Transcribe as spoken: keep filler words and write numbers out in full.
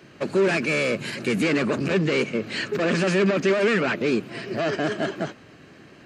Locura que, que tiene, comprende. Por eso es el motivo de verlo aquí.